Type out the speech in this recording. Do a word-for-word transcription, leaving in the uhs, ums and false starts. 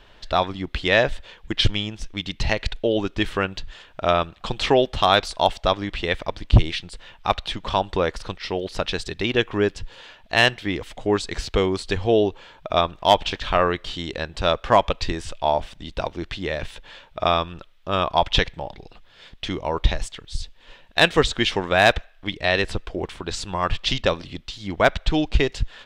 W P F, which means we detect all the different um, control types of W P F applications up to complex controls such as the data grid, and we of course expose the whole um, object hierarchy and uh, properties of the W P F um, uh, object model to our testers. And for Squish for Web, we added support for the Smart G W D Web Toolkit,